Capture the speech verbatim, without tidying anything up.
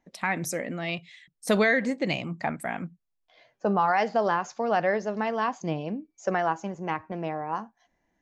time, certainly. So where did the name come from? So Mara is the last four letters of my last name. So my last name is McNamara.